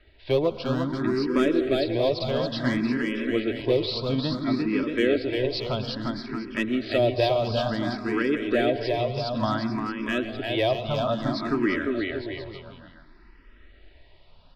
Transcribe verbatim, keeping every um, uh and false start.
Philip Drum, in spite of his military training, was a close student of the affairs of his country, and he saw doubtless raise grave doubts in his mind as to the outcome of his career.